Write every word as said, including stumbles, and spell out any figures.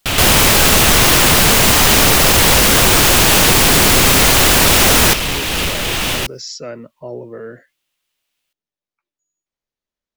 Eldest son Oliver.